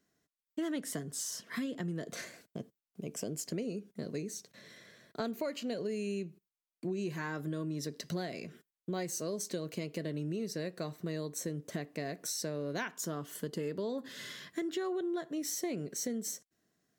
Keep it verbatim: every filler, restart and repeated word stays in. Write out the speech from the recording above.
Yeah, that makes sense, right? I mean, that that makes sense to me, at least. Unfortunately, we have no music to play. Lysol still can't get any music off my old Syntec X, so that's off the table. And Joe wouldn't let me sing, since